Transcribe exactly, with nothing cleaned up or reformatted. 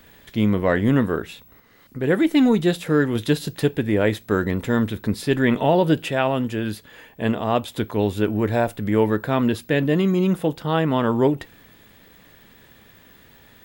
scheme of our universe. But everything we just heard was just the tip of the iceberg in terms of considering all of the challenges and obstacles that would have to be overcome to spend any meaningful time on a road